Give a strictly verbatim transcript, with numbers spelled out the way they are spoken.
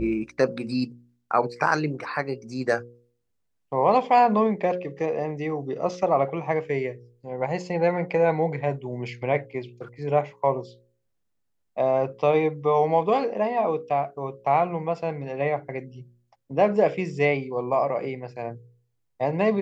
كتاب جديد او تتعلم حاجة جديدة. هو انا فعلا نومي مكركب كده الايام دي وبيأثر على كل حاجه فيا، يعني بحس اني دايما كده مجهد ومش مركز وتركيزي رايح خالص. آه طيب، هو موضوع القرايه او التع... أو التعلم مثلا من القرايه والحاجات دي، ده ابدا فيه ازاي ولا اقرا ايه مثلا؟ يعني دماغي